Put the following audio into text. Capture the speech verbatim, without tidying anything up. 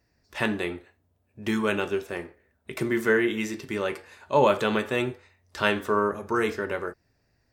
pending, do another thing. It can be very easy to be like, oh, I've done my thing, time for a break or whatever.